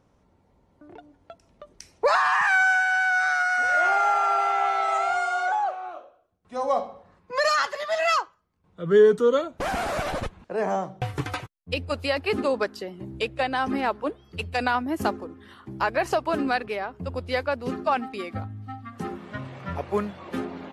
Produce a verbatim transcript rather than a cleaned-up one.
क्या हुआ? मेरा हाथ नहीं मिल रहा। अबे ये तो रहा। अरे हाँ। एक कुतिया के दो बच्चे हैं, एक का नाम है अपुन, एक का नाम है सपुन। अगर सपुन मर गया तो कुतिया का दूध कौन पिएगा? अपुन।